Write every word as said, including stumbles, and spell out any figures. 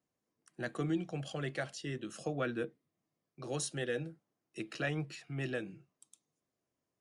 La commune comprend les quartiers de Frohwalde, Großmehlen et Kleinkmehlen.